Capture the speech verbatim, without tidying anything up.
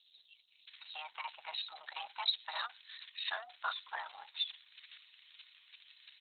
Hi ha pràctiques concretes, però són poc coneguts.